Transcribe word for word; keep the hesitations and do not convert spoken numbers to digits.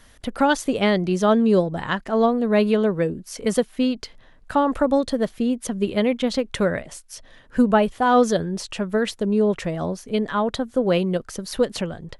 To cross the Andes on muleback along the regular routes is a feat comparable to the feats of the energetic tourists who by thousands traverse the mule trails in out-of-the-way nooks of Switzerland.